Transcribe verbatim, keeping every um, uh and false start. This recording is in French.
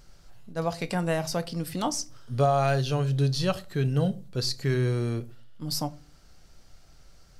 d'avoir quelqu'un derrière soi qui nous finance? Bah, j'ai envie de dire que non, parce que... Mon sang.